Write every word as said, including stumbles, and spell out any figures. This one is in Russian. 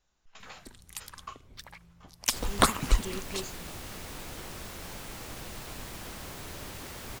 четыре песни.